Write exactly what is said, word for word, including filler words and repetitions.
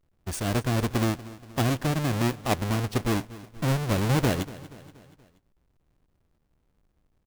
നിസാര കാര്യത്തിന് അയൽക്കാരൻ എന്നെ അപമാനിച്ചപ്പോൾ ഞാൻ വല്ലാതായി.